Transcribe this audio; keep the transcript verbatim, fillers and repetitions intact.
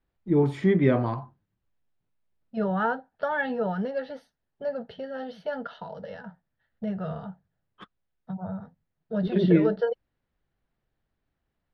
有区别吗？有啊，当然有啊，那个是那个披萨是现烤的呀，那个，嗯，我去吃，我那你真